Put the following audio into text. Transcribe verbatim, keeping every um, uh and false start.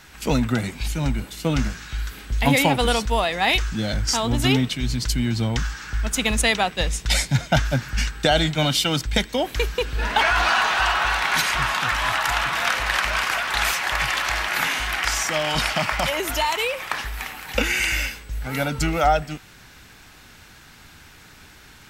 Feeling great. Feeling good. Feeling good. I I'm hear you focused. have a little boy, right? Yes. How old is he? Demetrius is two years old. What's he going to say about this? Daddy's going to show his pickle. So... Is Daddy? I got to do what I do.